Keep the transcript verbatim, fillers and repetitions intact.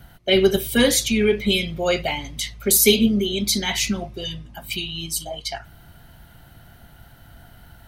They were the first European boy band, preceding the international boom a few years later.